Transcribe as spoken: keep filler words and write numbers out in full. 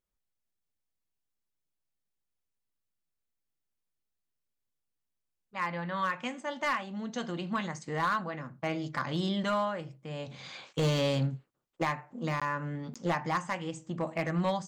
Claro, no, acá en Salta hay mucho turismo en la ciudad, bueno, está el Cabildo, este, eh, la, la, mm, la plaza que es tipo hermosa,